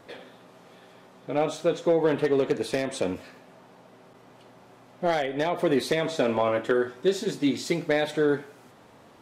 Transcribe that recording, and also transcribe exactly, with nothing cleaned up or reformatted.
So now let's, let's go over and take a look at the Samson. Alright, now for the Samsung monitor. This is the SyncMaster